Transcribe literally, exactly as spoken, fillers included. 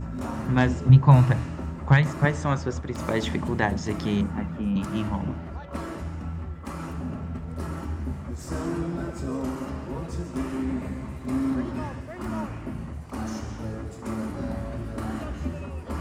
Mas me conta, quais, quais são as suas principais dificuldades aqui, aqui em Roma?